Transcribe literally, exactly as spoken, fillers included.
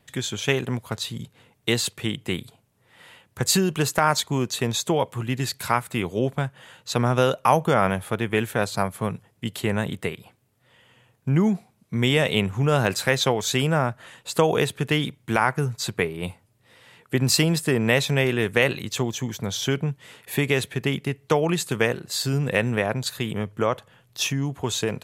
Socialdemokrati, S P D. Partiet blev startskuddet til en stor politisk kraft i Europa, som har været afgørende for det velfærdssamfund, vi kender i dag. Nu, mere end et hundrede og halvtreds år senere, står S P D blakket tilbage. Ved den seneste nationale valg i to tusind og sytten fik S P D det dårligste valg siden anden verdenskrig med blot tyve procent